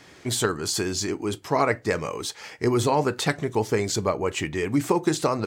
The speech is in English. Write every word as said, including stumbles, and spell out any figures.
services. It was product demos. It was all the technical things about what you did. We focused on the